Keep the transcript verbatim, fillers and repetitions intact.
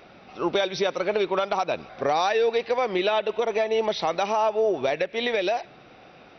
රුපියල් විසි හතරකට විකුණන්න හදන්නේ. ප්‍රායෝගිකව මිල අඩු කර ගැනීම සඳහා වූ වැඩපිළිවෙල